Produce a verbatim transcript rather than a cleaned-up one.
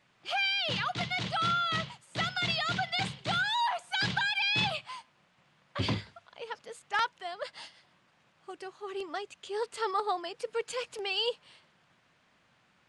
Hey, open the door! Somebody open this door! Somebody! I have to stop them. Otohori might kill Tamahome to protect me.